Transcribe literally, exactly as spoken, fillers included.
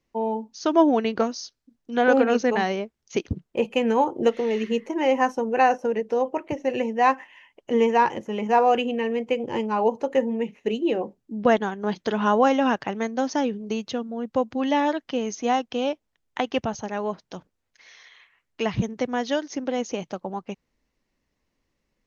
Oh, Somos únicos. No lo conoce único. nadie. Sí. Es que no, lo que me dijiste me deja asombrada, sobre todo porque se les da, les da, se les daba originalmente en, en agosto, que es un mes frío. Bueno, nuestros abuelos acá en Mendoza hay un dicho muy popular que decía que hay que pasar agosto. La gente mayor siempre decía esto, como que